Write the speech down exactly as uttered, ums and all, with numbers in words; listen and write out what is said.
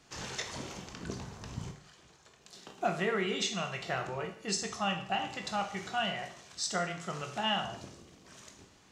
A variation on the cowboy is to climb back atop your kayak, starting from the bow.